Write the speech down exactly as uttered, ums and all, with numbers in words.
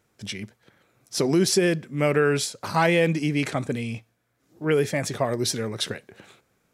the Jeep. So Lucid Motors, high-end E V company, really fancy car. Lucid Air looks great.